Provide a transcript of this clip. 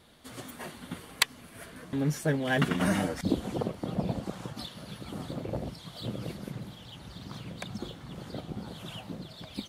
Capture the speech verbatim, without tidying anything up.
Mình xem ngoài